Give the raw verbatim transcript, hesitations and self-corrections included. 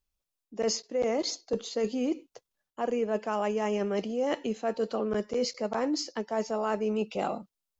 Després, tot seguit, arriba ca la iaia Maria i fa tot el mateix que abans a casa l'avi Miquel.